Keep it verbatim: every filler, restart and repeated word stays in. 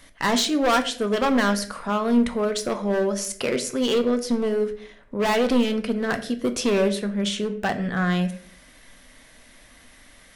As she watched the little mouse crawling towards the hole, scarcely able to move, Raggedy Ann could not keep the tears from her shoe button eyes.